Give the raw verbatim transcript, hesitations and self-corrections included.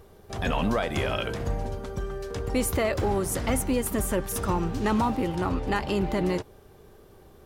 and on radio. Vi ste uz S B S na srpskom, na mobilnom, na internetu.